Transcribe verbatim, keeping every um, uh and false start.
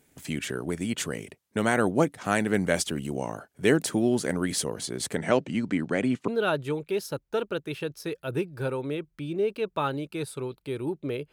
future with E-Trade. No matter what kind of investor you are, their tools and resources can help you be ready for. इन राज्यों के सत्तर प्रतिशत से अधिक घरों में पीने के पानी के स्रोत के रूप में